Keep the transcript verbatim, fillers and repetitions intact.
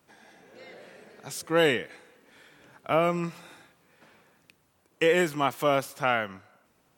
That's great. Um, it is my first time